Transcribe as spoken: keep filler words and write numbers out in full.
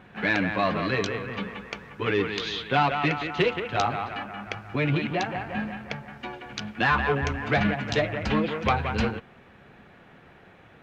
Grandfather lived, but it stopped its tick-tock when he died. Now old Grandjack was quite the